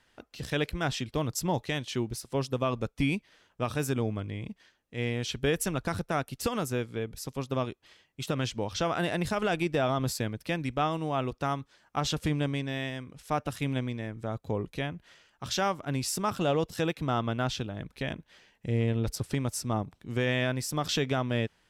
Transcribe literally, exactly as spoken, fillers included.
כחלק מהשלטון עצמו, כן, שהוא בסופו של דבר דתי, ואחרי זה לאומני, שבעצם לקח את הקיצון הזה, ובסופו של דבר השתמש בו. עכשיו, אני, אני חייב להגיד הערה מסוימת, כן? דיברנו על אותם אשפים למיניהם, פתחים למיניהם והכל, כן? עכשיו, אני אשמח להעלות חלק מהאמנה שלהם, כן? לצופים עצמם, ואני אשמח שגם